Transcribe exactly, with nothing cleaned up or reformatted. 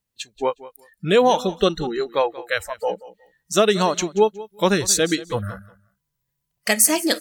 Trung Quốc. Nếu họ không tuân thủ yêu cầu của kẻ phạm tội, gia đình họ Trung Quốc có thể sẽ bị tổn hại. Cảnh sát nhận